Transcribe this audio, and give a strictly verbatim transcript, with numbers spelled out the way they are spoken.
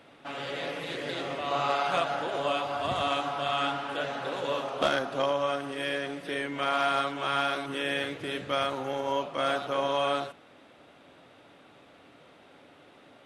ปะโทเยงสิมามังเยงสิปะหูปะโท